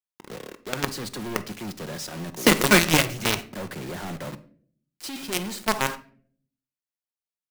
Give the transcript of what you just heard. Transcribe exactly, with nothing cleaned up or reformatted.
Jeg vil til at stå ved, at de fleste af deres sange er gode. Selvfølgelig er de det. Okay, jeg har en dom. ti kendes for ret.